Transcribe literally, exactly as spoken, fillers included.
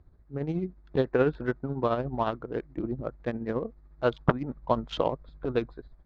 Many letters written by Margaret during her tenure as queen consort still exist.